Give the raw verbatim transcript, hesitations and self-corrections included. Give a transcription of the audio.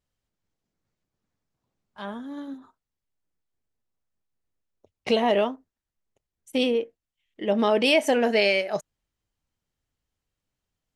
Ah, claro. Sí, los maoríes son los de